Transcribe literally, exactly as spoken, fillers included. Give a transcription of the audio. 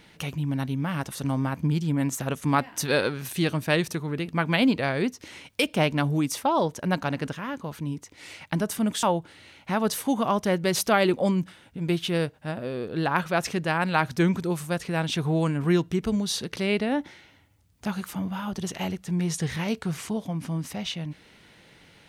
Kijk niet meer naar die maat. Of er nou maat medium in staat of maat ja. vierenvijftig of weet ik. Maakt mij niet uit. Ik kijk naar hoe iets valt. En dan kan ik het dragen of niet. En dat vond ik zo... Hè, wat vroeger altijd bij styling on, een beetje uh, laag werd gedaan. Laagdunkend over werd gedaan. Als je gewoon real people moest kleden. Dacht ik van wauw, dat is eigenlijk de meest rijke vorm van fashion.